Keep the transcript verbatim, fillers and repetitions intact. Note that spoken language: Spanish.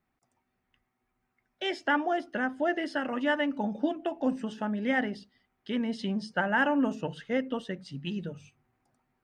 Esta muestra fue desarrollada en conjunto con sus familiares, quienes instalaron los objetos exhibidos.